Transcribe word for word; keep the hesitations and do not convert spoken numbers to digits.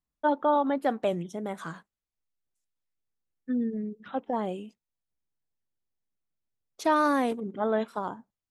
ก็ก็ไม่จำเป็นใช่ไหมคะอืมเข้าใจใช่เหมือนกันเลยค่ะ